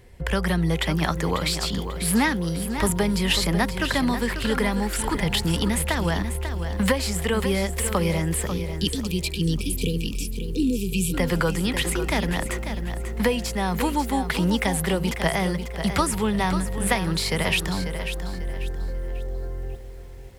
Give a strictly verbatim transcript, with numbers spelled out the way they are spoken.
Program leczenia otyłości. Z nami pozbędziesz się nadprogramowych kilogramów skutecznie i na stałe. Weź zdrowie w swoje ręce i odwiedź Klinikę Zdrowit. Umów wizytę wygodnie przez internet. Wejdź na w w w kropka klinika zdrowit kropka p l i pozwól nam zająć się resztą.